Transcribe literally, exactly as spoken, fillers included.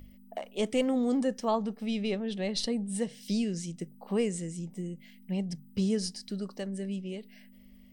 até no mundo atual do que vivemos, não é? Cheio de desafios e de coisas e de, não é? De peso de tudo o que estamos a viver.